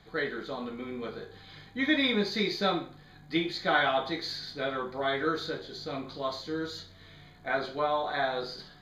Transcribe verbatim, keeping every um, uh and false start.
craters on the moon with it. You can even see some deep sky objects that are brighter, such as some clusters, as well as